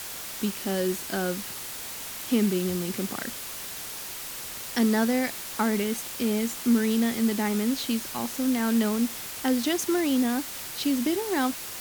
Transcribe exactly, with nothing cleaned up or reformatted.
because of him being in Linkin Park. Another artist is Marina in the Diamonds. She's also now known as just Marina. She's been around